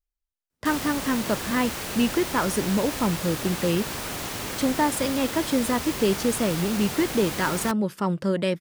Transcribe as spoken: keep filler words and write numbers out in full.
Thăng thăng thăng tập hai, bí quyết tạo dựng mẫu phòng thờ tinh tế. Chúng ta sẽ nghe các chuyên gia thiết kế chia sẻ những bí quyết để tạo ra một phòng thờ đẹp